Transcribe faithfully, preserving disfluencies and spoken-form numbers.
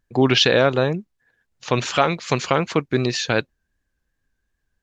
mongolische Airline. Von Frank, von Frankfurt bin ich halt